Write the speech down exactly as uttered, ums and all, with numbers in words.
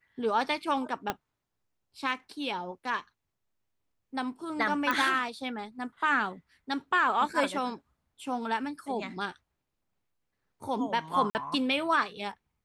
หรือว่าจะชงกับแบบชาเขียวกับน้ำผึ้งก็น้ำเปล่าไม่ได้ใช่ไหมน้ำเปล่าน้ำเปล่าอ้อน้ำเปเคยชงล่าได้ปะชงแล้วมันขเป็นไงมอ่ะขขมแบบขมเหรอมแบบกินไม่ไหวอ่ะ